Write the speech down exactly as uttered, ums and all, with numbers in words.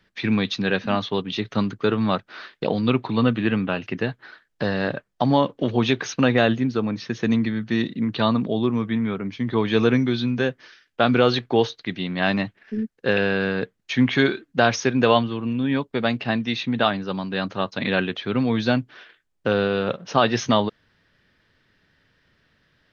firma içinde referans olabilecek tanıdıklarım var. Ya onları kullanabilirim belki de. Ee, ama o hoca kısmına geldiğim zaman işte senin gibi bir imkanım olur mu bilmiyorum. Çünkü hocaların gözünde ben birazcık ghost gibiyim yani. Ee, çünkü derslerin devam zorunluluğu yok ve ben kendi işimi de aynı zamanda yan taraftan ilerletiyorum. O yüzden e, sadece sınavları